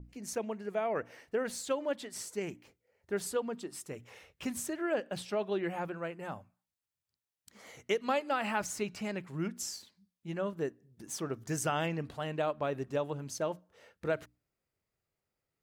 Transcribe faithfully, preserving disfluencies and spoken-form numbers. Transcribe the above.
seeking someone to devour. There is so much at stake. There's so much at stake. Consider a, a struggle you're having right now. It might not have satanic roots, you know, that, that sort of designed and planned out by the devil himself, but I